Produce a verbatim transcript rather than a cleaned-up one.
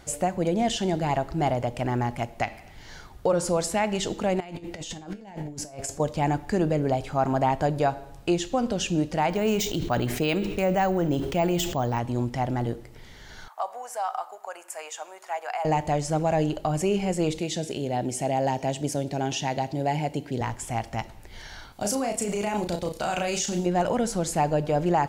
hogy a nyersanyagárak meredeken emelkedtek. Oroszország és Ukrajna együttesen a világ búza exportjának körülbelül egy harmadát adja, és pontos műtrágya és ipari fém, például nikkel és palládium termelők. A búza, a kukorica és a műtrágya ellátás zavarai az éhezést és az élelmiszerellátás bizonytalanságát növelhetik világszerte. Az o e cé dé rámutatott arra is, hogy mivel Oroszország adja a világ